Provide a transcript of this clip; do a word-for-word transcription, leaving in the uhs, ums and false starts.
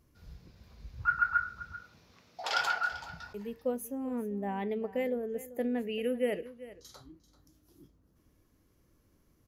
ఇది కోసం దానిమ్మకాయలు వలుస్తున్న వీరు గారు.